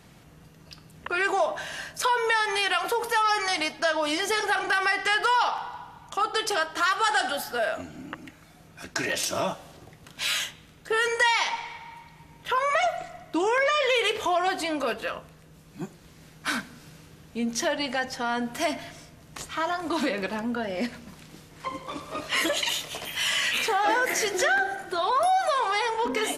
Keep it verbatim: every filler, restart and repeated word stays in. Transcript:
그리고 선미 언니랑 속상한 일 있다고 인생 상담할 때도 그것도 제가 다 받아줬어요. 음, 그랬어? 그런데 정말 놀랄 일이 벌어진 거죠. 응? 인철이가 저한테 사랑 고백을 한 거예요. 저 진짜 너무너무 행복했어요.